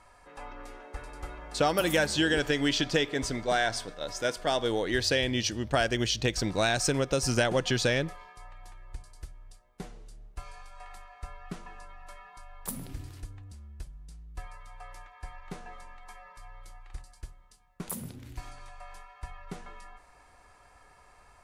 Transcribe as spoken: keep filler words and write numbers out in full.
So I'm gonna guess you're gonna think we should take in some glass with us. That's probably what you're saying. You should we probably think we should take some glass in with us. Is that what you're saying?